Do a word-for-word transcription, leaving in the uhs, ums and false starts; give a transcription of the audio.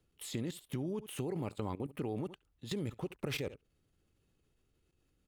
سِنِس تیوٗت ژوٚر مرژٕوانگُن تروومت ز مےٚ کھوٚت پریشر۔